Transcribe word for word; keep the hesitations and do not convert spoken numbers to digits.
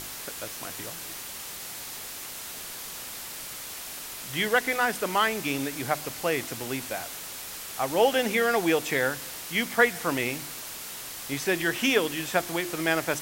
That, that's my theology. Do you recognize the mind game that you have to play to believe that? I rolled in here in a wheelchair. You prayed for me. You said you're healed. You just have to wait for the manifestation.